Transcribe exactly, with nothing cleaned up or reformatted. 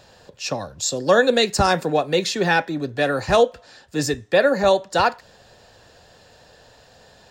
charge. So learn to make time for what makes you happy with BetterHelp. Visit BetterHelp dot com.